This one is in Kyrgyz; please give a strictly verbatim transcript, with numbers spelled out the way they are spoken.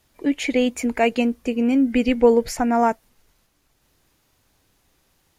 Үч рейтинг агенттигинин бири болуп саналат.